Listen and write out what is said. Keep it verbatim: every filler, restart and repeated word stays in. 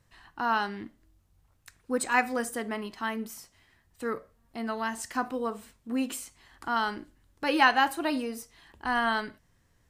um, which I've listed many times through in the last couple of weeks. Um, but yeah, that's what I use. Um,